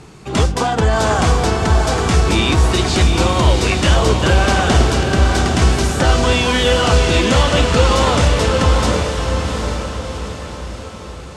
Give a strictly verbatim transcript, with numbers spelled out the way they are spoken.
Вот пора и встречать новый до утра. Самый улетный Новый год.